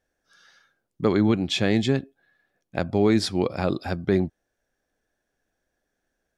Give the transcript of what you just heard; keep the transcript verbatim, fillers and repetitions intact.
but we wouldn't change it. Our boys have been